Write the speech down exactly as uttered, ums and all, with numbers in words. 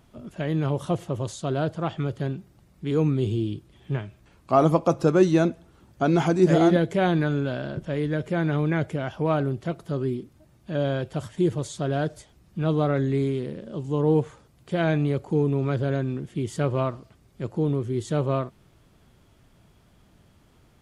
فإنه خفف الصلاة رحمة بأمه. نعم. قال فقد تبين أن حديث فإذا كان فإذا كان هناك أحوال تقتضي تخفيف الصلاة نظرا للظروف، كان يكون مثلا في سفر يكون في سفر